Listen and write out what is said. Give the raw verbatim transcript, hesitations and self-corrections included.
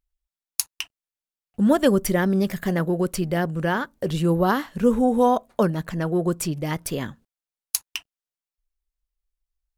Ũmũthĩ gũtiramenyeka kana gũgũtinda mbura, riũa, rũhuho ona kana gũgũtinda atĩa.